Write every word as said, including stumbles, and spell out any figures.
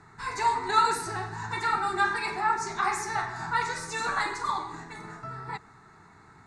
I don't know, sir. I don't know nothing about it. I, sir, I just do what I'm told.